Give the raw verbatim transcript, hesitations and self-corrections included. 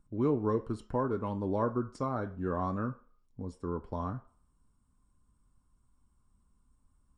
"Wheel rope is parted on the larboard side, your honor," was the reply.